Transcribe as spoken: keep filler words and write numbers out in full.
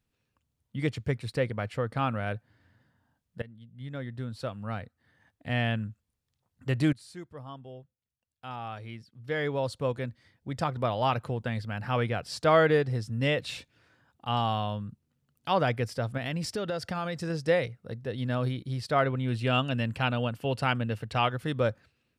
you get your pictures taken by Troy Conrad, then you, you know you're doing something right. And the dude's super humble. Uh, he's very well-spoken. We talked about a lot of cool things, man. How he got started, his niche, um, all that good stuff, man. And he still does comedy to this day. Like, the, you know, he, he started when he was young and then kind of went full-time into photography. But